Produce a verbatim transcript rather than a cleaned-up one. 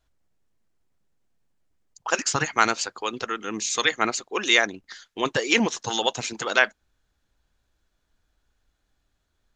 خليك صريح مع نفسك، وانت لو مش صريح مع نفسك قول لي يعني، هو انت ايه المتطلبات عشان تبقى لاعب؟